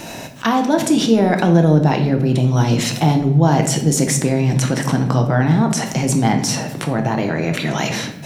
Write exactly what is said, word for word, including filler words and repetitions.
I'd love to hear a little about your reading life and what this experience with clinical burnout has meant for that area of your life.